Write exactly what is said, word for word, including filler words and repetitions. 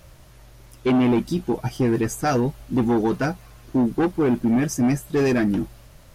En el equipo ajedrezado de Bogotá jugó por el primer semestre del año.